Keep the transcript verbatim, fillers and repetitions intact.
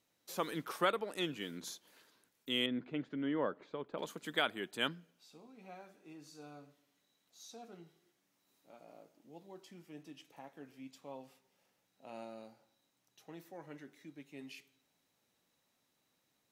Some incredible engines in Kingston, New York. So tell us what you got here, Tim. So what we have is uh, seven uh, World War Two vintage Packard V twelve uh, twenty-four hundred cubic inch